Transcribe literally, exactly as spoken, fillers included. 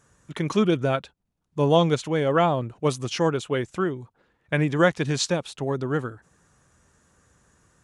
He concluded that the longest way around was the shortest way through, and he directed his steps toward the river.